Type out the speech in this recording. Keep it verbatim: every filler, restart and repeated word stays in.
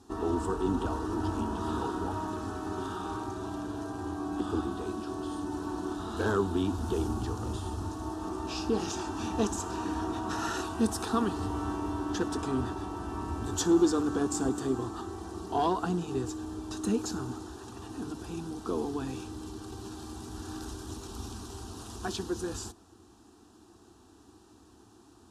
overindulge in your walk. It can be dangerous. Very dangerous. Yes, it's... it's coming. Tryptocane. The tube is on the bedside table. All I need is to take some, and the pain will go away. I should resist.